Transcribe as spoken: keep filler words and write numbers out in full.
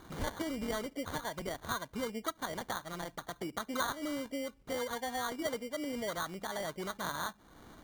แค่ครึ่งเดียวนี่กูถ้าเกิดไปแดกข้าวกับเพื่อนกูก็ใส่หน้ากากอนามัยปกติปกติล้างมือกูเจลแอลกอฮอล์เหี้ยอะไรกูก็มีหมดอ่ะมีการอะไรกับกูนักหนา